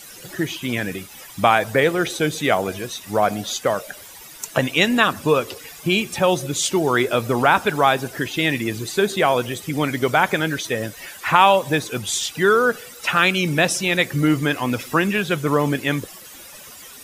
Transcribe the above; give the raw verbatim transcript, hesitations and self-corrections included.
Christianity by Baylor sociologist Rodney Stark. And in that book, he tells the story of the rapid rise of Christianity. As a sociologist, he wanted to go back and understand how this obscure, tiny, messianic movement on the fringes of the Roman Empire